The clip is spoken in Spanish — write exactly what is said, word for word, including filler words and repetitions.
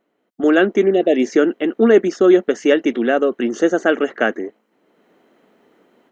Mulan tiene una aparición en un episodio especial titulado "Princesas al rescate".